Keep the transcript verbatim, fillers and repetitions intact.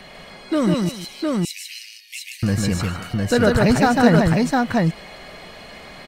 愣愣的戏码，在这台下看台下看。